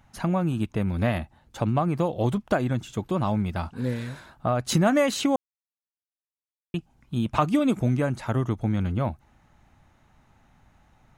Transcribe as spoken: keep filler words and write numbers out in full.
상황이기 때문에 전망이 더 어둡다 이런 지적도 나옵니다. 네. 어, 지난해 시월 이 박 의원이 공개한 자료를 보면은요.